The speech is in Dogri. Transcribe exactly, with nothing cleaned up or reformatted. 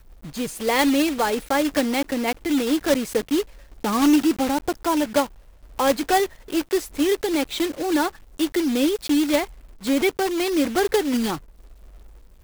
जिसलै में वाई-फाई कन्नै कनैक्ट नेईं करी सकी तां मिगी बड़ा धक्का लग्गा। अज्जकल इक स्थिर कनैक्शन होना इक नेही चीज ऐ जेह्दे पर में निर्भर करनी आं।